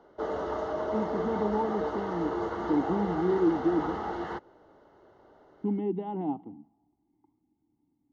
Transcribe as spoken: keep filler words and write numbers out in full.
This is where the Lord is saying, so who really did that? Who made that happen?